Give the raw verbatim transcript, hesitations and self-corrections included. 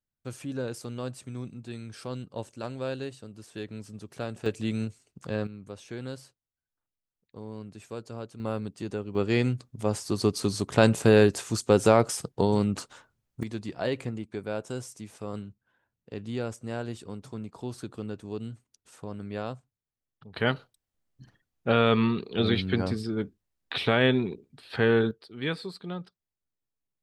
Für viele ist so ein neunzig-Minuten-Ding schon oft langweilig und deswegen sind so Kleinfeldligen ähm, was Schönes. Und ich wollte heute mal mit dir darüber reden, was du so zu so Kleinfeldfußball sagst und wie du die Icon League bewertest, die von Elias Nährlich und Toni Kroos gegründet wurden vor einem Jahr. Okay. Ähm, also ich Ähm, finde ja. diese Kleinfeld, wie hast du es genannt?